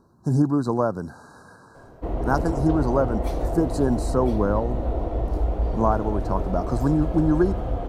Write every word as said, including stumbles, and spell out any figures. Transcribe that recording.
in Hebrews eleven. And I think Hebrews eleven fits in so well in light of what we talked about. Because when you when you read